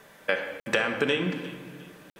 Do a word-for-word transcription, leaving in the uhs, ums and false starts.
dampening